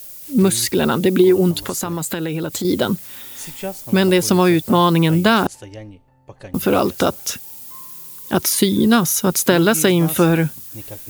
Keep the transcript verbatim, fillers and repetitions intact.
musklerna. Det blir ju ont på samma ställe hela tiden. Men det som var utmaningen där, för allt att, att synas och att ställa sig inför